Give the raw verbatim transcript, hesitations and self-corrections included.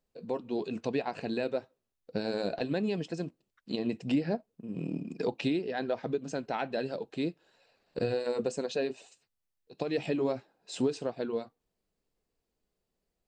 برضو الطبيعة خلابة. آه، ألمانيا مش لازم يعني تجيها، مم، اوكي يعني لو حبيت مثلا تعدي عليها اوكي. آه، بس انا شايف ايطاليا حلوة، سويسرا حلوة.